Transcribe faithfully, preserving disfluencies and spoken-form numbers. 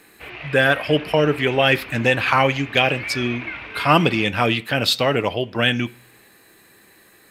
that whole part of your life, and then how you got into comedy and how you kind of started a whole brand new